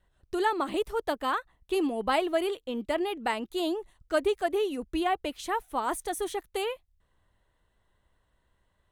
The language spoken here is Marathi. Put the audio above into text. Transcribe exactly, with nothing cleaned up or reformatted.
तुला माहीत होतं का की मोबाईलवरील इंटरनेट बँकिंग कधीकधी यू.पी.आय. पेक्षा फास्ट असू शकते?